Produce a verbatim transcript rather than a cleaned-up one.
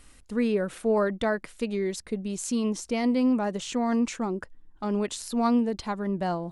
Three or four dark figures could be seen standing by the shorn trunk on which swung the tavern bell.